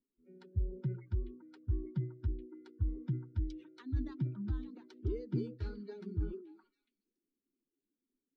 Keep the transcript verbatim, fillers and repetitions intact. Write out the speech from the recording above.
Another banger. Baby, calm down.